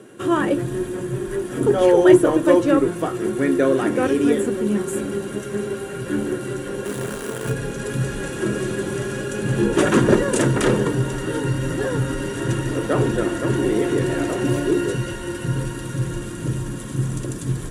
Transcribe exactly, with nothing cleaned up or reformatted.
Hi. I'll no, kill myself if I jump. Don't go through the fucking window like an idiot. Find something else. Don't jump. Don't be an idiot now. Don't be stupid.